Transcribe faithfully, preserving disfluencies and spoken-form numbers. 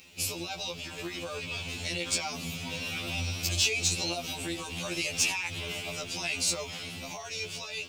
It's the level of your reverb, and it, um, it changes the level of reverb or the attack of the playing. So the harder you play,